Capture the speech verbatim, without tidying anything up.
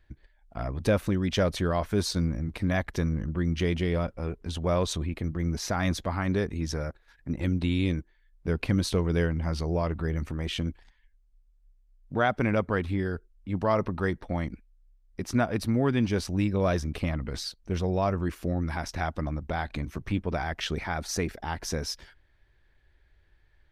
uh, we'll definitely reach out to your office and, and connect and, and bring J J uh, uh, as well, so he can bring the science behind it. He's a an M D and they're a chemist over there and has a lot of great information. Wrapping it up right here, you brought up a great point. It's not, it's more than just legalizing cannabis. There's a lot of reform that has to happen on the back end for people to actually have safe access